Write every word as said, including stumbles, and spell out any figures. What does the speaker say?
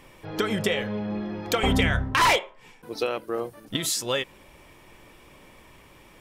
Don't you dare. Don't you dare. Hey! What's up, bro? You slay.